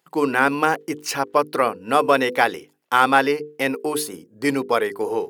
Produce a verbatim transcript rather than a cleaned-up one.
को नाममा इच्छापत्र नबनेकाले आमाले एनओसी दिनुपरेको हो।